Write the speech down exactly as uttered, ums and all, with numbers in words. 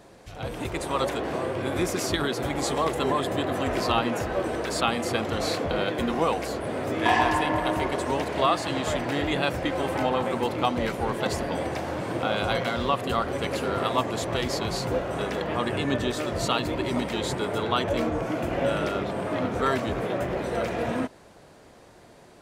I think it's one of the, this is serious, I think it's one of the most beautifully designed science centers uh, in the world. And I think, I think it's world class, and you should really have people from all over the world come here for a festival. I, I love the architecture, I love the spaces, the, the, how the images, the size of the images, the, the lighting, uh, very beautiful.